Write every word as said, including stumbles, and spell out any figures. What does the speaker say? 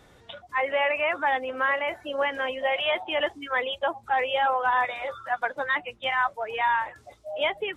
Albergue para animales y bueno, ayudaría así a los animalitos, buscaría hogares, a personas que quieran apoyar y así